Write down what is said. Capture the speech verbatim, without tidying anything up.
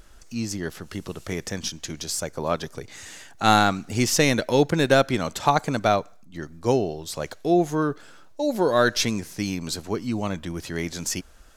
easier for people to pay attention to just psychologically. Um, he's saying to open it up, you know, talking about your goals, like over overarching themes of what you want to do with your agency.